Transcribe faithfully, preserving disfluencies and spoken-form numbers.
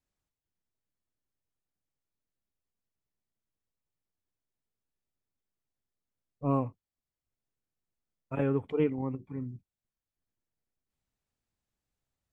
اه، ايوه دكتورين، هو دكتورين.